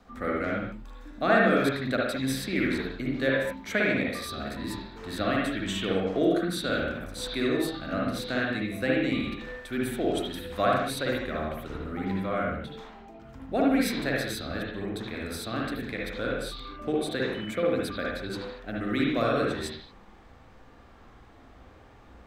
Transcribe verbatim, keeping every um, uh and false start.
programme, I M O is conducting a series of in-depth training exercises designed to ensure all concerned have the skills and understanding they need to enforce this vital safeguard for the marine environment. One recent exercise brought together scientific experts, port state control inspectors and marine biologists